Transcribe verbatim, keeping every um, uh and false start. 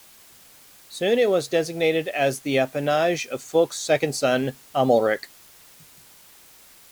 Soon it was designated as the appanage of Fulk's second son, Amalric.